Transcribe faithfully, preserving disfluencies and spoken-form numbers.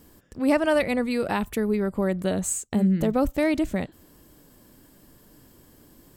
We have another interview after we record this, and mm-hmm. they're both very different.